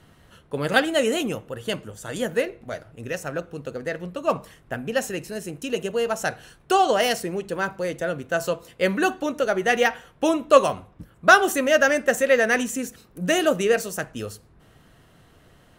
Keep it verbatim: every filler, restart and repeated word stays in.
Como el rally navideño, por ejemplo. ¿Sabías de él? Bueno, ingresa a blog punto capitalia punto com. También las elecciones en Chile, ¿qué puede pasar? Todo eso y mucho más puede echar un vistazo en blog punto capitalia punto com. Vamos inmediatamente a hacer el análisis de los diversos activos.